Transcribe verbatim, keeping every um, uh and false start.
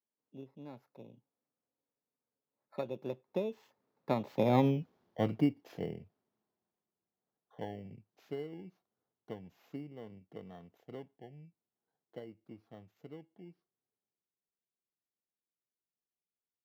לפני הסקי. Chodepleptes canseam ardipse. Con Zeus consilon ton anthropum, caetus anthropus